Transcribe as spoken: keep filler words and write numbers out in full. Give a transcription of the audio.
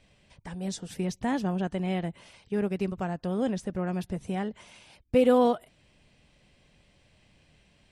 también sus fiestas. Vamos a tener, yo creo que tiempo para todo en este programa especial. Pero